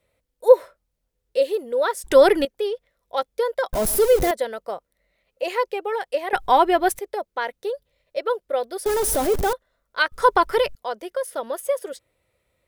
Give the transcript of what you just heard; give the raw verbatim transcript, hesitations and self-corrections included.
ଉଃ, ଏହି ନୂଆ ଷ୍ଟୋର୍ ନୀତି ଅତ୍ୟନ୍ତ ଅସୁବିଧାଜନକ। ଏହା କେବଳ ଏହାର ଅବ୍ୟବସ୍ଥିତ ପାର୍କିଂ ଏବଂ ପ୍ରଦୂଷଣ ସହିତ ଆଖପାଖରେ ଅଧିକ ସମସ୍ୟା ସୃଷ୍ଟି